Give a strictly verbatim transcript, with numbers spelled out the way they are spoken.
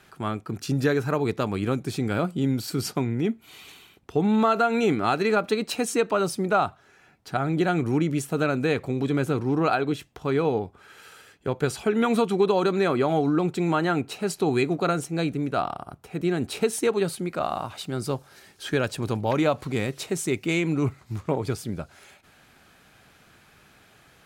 그만큼 진지하게 살아보겠다 뭐 이런 뜻인가요? 임수성님. 봄마당님, 아들이 갑자기 체스에 빠졌습니다. 장기랑 룰이 비슷하다는데 공부 좀 해서 룰을 알고 싶어요. 옆에 설명서 두고도 어렵네요. 영어 울렁증 마냥 체스도 외국가라는 생각이 듭니다. 테디는 체스 해보셨습니까? 하시면서 수요일 아침부터 머리 아프게 체스의 게임 룰 물어오셨습니다.